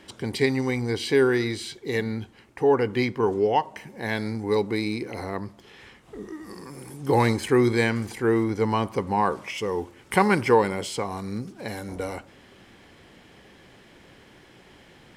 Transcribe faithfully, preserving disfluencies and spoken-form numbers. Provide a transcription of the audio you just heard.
Continuing the series in Toward a Deeper Walk, and we'll be um, going through them through the month of March. So come and join us on and uh,